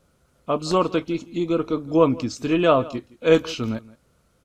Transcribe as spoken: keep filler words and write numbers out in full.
Обзор таких игр как гонки, стрелялки, экшены.